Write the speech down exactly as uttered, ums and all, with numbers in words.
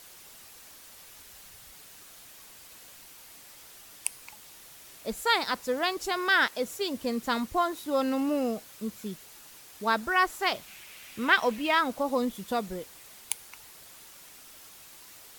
Esan atorenchema a esi nkentampo nsuo no mu nti wabra se ma obia nkọ ho nsutobre